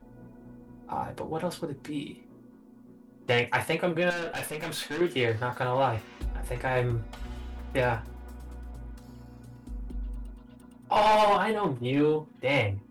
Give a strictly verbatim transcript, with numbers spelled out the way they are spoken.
Uh, but what else would it be? Dang, I think I'm gonna, I think I'm screwed here, not gonna lie. I think I'm, yeah. Oh, I know Mew. Dang.